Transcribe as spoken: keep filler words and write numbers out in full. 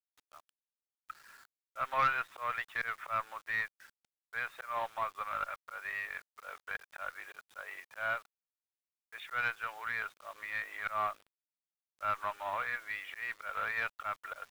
در مورد سوالی که فرمودید به اصطلاح منظم رهبری و به تعبیر صحیح‌تر کشور جمهوری اسلامی ایران برنامه‌های ویژه‌ای برای قبل از